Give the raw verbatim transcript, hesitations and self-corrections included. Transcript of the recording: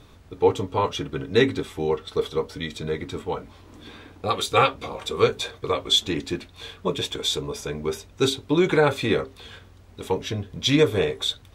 The bottom part should have been at negative four, it's lifted up three to negative one. That was that part of it, but that was stated. We'll just do a similar thing with this blue graph here. The function g of x.